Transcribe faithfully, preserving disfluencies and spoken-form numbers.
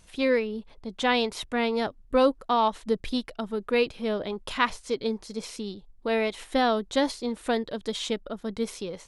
fury, the giant sprang up, broke off the peak of a great hill, and cast it into the sea, where it fell just in front of the ship of Odysseus.